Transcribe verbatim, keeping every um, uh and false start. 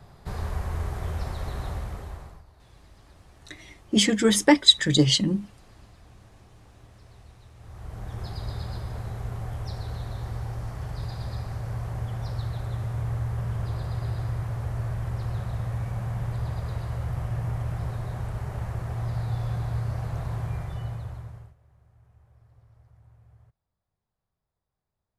He should respect tradition.